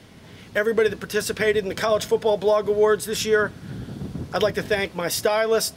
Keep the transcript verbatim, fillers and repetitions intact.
everybody that participated in the College Football Blog Awards this year. I'd like to thank my stylist,